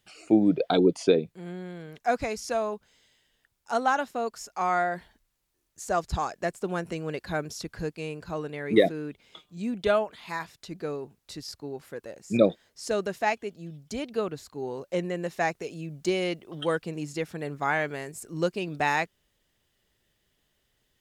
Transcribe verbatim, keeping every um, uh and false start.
food, I would say. Mm, okay, so a lot of folks are self-taught. That's the one thing when it comes to cooking, culinary Yeah. food. You don't have to go to school for this. No. So the fact that you did go to school and then the fact that you did work in these different environments, looking back,